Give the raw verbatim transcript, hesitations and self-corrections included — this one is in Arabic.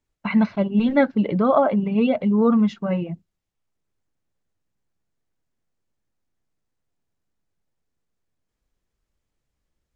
فاحنا خلينا في الإضاءة اللي هي الورم شوية.